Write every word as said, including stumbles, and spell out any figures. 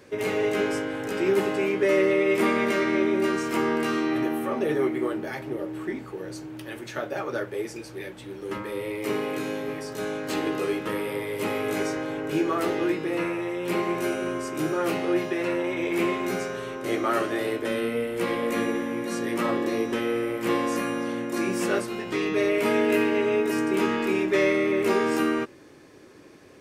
D with the D bass. And then from there, then we'd be going back into our pre-chorus. And if we tried that with our basses, we have G with Louis bass, G with Louis bass, E minor with Louis bass, E minor with Louis bass, A minor with A bass, A minor with A bass, D sus with the D bass, D with the D bass.